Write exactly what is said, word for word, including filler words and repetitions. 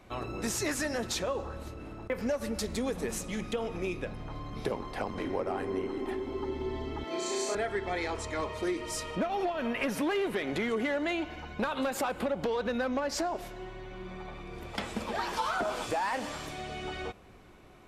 This isn't a joke. You have nothing to do with this. You don't need them. Don't tell me what I need. Let everybody else go, please. No one is leaving, do you hear me? Not unless I put a bullet in them myself. Dad?